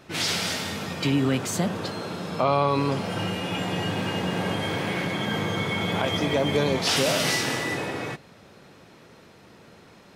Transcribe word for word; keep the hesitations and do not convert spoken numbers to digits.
Do you accept? Um, I think I'm gonna accept.